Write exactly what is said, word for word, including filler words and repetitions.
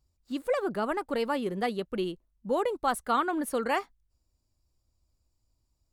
இவ்வளவு கவனக்குறைவா இருந்தா எப்படி? போர்டிங் பாஸ் காணோம்னு சொல்ற?